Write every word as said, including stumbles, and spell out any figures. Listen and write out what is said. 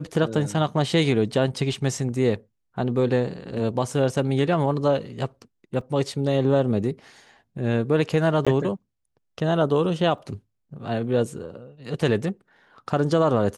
Bir taraftan insan Ee, aklına şey geliyor, can çekişmesin diye. Hani böyle e, basıversem mi geliyor, ama onu da yap, yapmak içimden el vermedi. E, böyle kenara doğru kenara doğru şey yaptım. Yani biraz e, öteledim. Karıncalar var